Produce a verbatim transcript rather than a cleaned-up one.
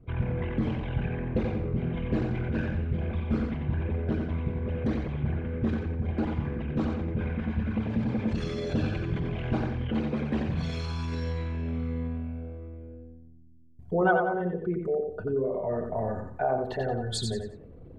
When I run into people who are, are out of towners and they